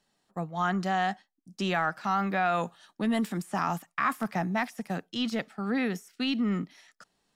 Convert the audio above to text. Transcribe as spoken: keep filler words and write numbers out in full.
Rwanda, D R Congo, women from South Africa, Mexico, Egypt, Peru, Sweden,